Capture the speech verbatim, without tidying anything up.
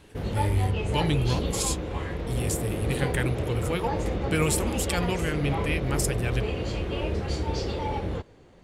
eh, bombing runs y, este, y dejan caer un poco de fuego, pero están buscando realmente más allá de